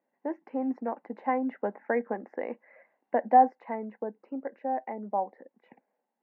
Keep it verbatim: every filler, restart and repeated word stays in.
This tends not to change with frequency, but does change with temperature and voltage.